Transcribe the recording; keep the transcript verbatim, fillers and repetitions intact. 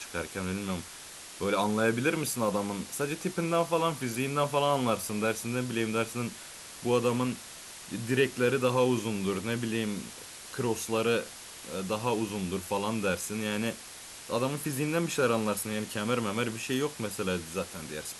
çıkarken bilmiyorum. Böyle anlayabilir misin adamın? Sadece tipinden falan, fiziğinden falan anlarsın. Dersin ne bileyim, dersin bu adamın direkleri daha uzundur, ne bileyim crossları daha uzundur falan dersin. Yani adamın fiziğinden bir şeyler anlarsın. Yani kemer memer bir şey yok mesela zaten diğer